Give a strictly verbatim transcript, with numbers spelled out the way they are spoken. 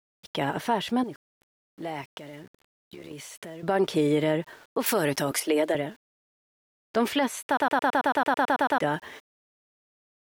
affärsmänniskor, läkare, jurister, bankirer och företagsledare. De flesta